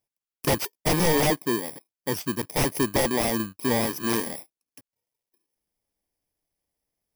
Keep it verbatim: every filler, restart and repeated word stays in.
gets ever likelier as the departure deadline draws near.